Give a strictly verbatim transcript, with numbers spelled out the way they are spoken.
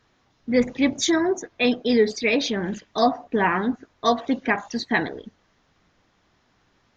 Descriptions and illustrations of plants of the cactus family.